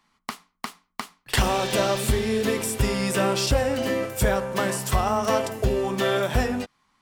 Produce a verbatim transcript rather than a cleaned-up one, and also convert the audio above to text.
Kater Felix, dieser Schelm, fährt meist Fahrrad ohne Helm.